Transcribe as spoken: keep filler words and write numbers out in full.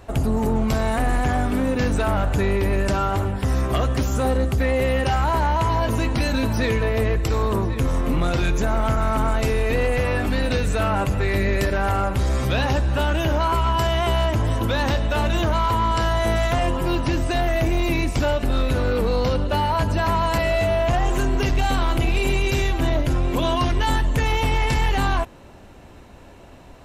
तू मैं मिर्जा तेरा, अक्सर तेरा जिक्र छिड़े तो मर जाना ये मिर्जा तेरा। बेहतर हाय बेहतर हाय तुझसे ही सब होता जाए, जिंदगानी में होना तेरा।